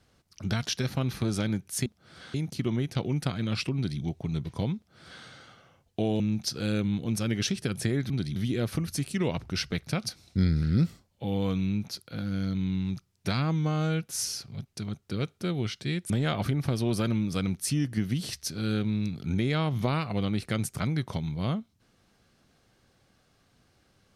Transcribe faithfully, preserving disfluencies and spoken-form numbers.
Und da hat Stefan für seine zehn Kilometer unter einer Stunde die Urkunde bekommen. Und, ähm, und seine Geschichte erzählt, wie er fünfzig Kilo abgespeckt hat. Mhm. Und ähm, damals, warte, warte, warte, wo steht's? Naja, auf jeden Fall so seinem, seinem Zielgewicht ähm, näher war, aber noch nicht ganz dran gekommen war.